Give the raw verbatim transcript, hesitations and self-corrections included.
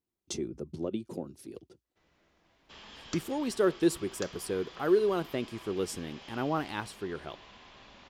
to the Bloody Cornfield. Before we start this week's episode, I really want to thank you for listening, and I want to ask for your help.